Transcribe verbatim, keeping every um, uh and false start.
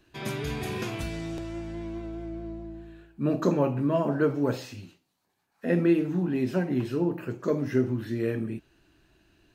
Mon commandement, le voici. Aimez-vous les uns les autres comme je vous ai aimés.